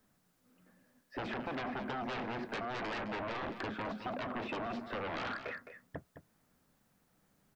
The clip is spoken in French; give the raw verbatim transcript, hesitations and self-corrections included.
C'est surtout dans ces paysages espagnols et attenants que son style impressionniste se remarque.